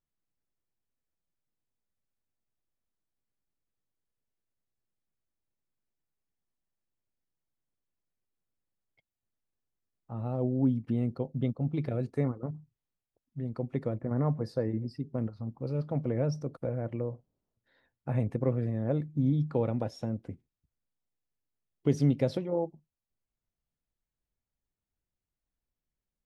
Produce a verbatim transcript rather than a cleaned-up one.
Ah, uy, bien, co- bien complicado el tema, ¿no? Bien complicado el tema, no, pues ahí sí, cuando son cosas complejas toca dejarlo a gente profesional y cobran bastante. Pues en mi caso yo,